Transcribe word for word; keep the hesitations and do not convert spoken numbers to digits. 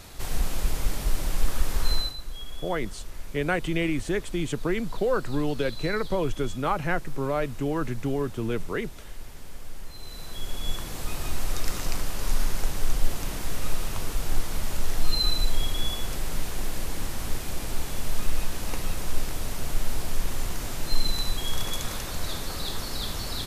Points. In nineteen eighty-six, the Supreme Court ruled that Canada Post does not have to provide door-to-door delivery.